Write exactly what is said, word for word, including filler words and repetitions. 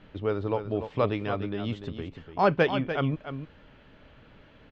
where there's a lot more flooding now than there used to be. I bet you. Um,